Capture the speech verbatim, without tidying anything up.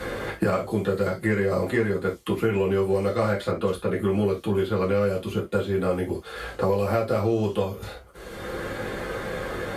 Ja kun tätä kirjaa on kirjoitettu silloin jo vuonna kahdeksantoista, niin kyllä mulle tuli sellainen ajatus, että siinä on niin kuin tavallaan hätähuuto